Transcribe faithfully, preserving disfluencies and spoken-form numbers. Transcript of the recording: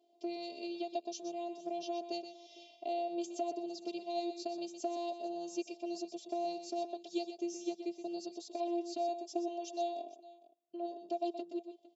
Є також варіант вражати місця, де вони зберігаються, місця, з яких вони запускаються, об'єкти, з яких вони запускаються. Так само можна, ну, давайте будь